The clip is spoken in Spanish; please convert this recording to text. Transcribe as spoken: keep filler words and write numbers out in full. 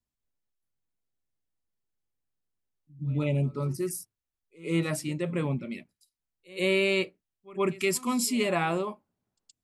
Bueno, entonces, eh, la siguiente pregunta, mira. Eh, ¿por qué es considerado